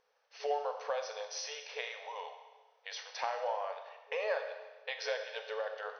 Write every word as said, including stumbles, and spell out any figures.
Former President C K Wu is from Taiwan, and Executive Director